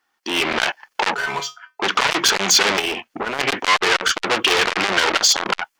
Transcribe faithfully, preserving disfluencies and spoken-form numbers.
intiimne kogemus, kuid kahjuks on see nii mõnegi paari jaoks väga keeruline ülesanne.